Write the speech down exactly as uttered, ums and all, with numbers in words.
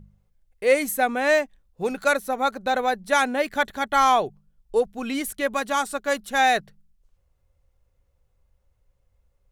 एहि समय हुनकर सभक दरवज्जा नहि खटखटाउ। ओ पुलिसकेँ बजा सकैत छथि।